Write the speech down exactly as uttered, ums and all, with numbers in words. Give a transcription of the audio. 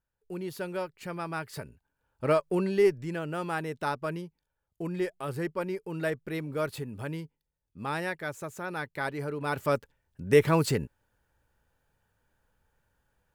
उनीसँग क्षमा माग्छन् र उनले दिन नमाने तापनि उनले अझै पनि उनलाई प्रेम गर्छिन् भनी मायाका ससाना कार्यहरूमार्फत देखाउँछिन्।